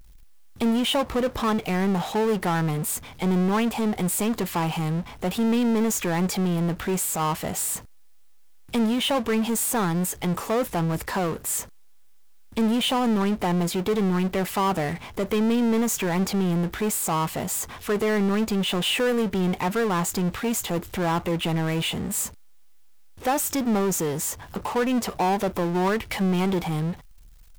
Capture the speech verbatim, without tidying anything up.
And you shall put upon Aaron the holy garments, and anoint him and sanctify him, that he may minister unto me in the priest's office. And you shall bring his sons, and clothe them with coats. And you shall anoint them as you did anoint their father, that they may minister unto me in the priest's office, for their anointing shall surely be an everlasting priesthood throughout their generations. Thus did Moses, according to all that the Lord commanded him.